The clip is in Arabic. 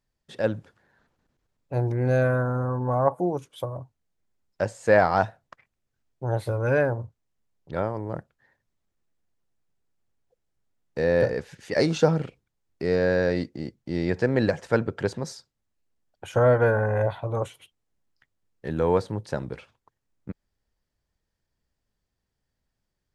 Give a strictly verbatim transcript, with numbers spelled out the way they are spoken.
مش قلب. ال- معرفوش بصراحة. الساعة. يا سلام. اه والله. آه في في أي شهر آه ي- ي- يتم الاحتفال بالكريسماس؟ شهر حداشر. اللي هو اسمه ديسمبر.